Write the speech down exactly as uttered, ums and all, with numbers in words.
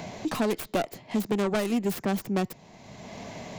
College debt has been a widely discussed matter